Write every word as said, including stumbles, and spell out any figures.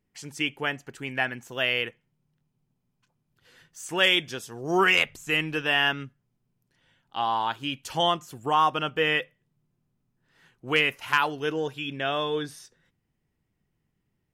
action sequence between them and Slade. Slade just rips into them. Uh, he taunts Robin a bit with how little he knows.